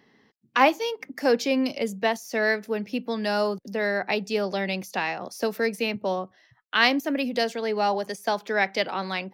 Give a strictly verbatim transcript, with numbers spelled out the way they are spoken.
I think coaching is best served when people know their ideal learning style. So, for example, I'm somebody who does really well with a self-directed online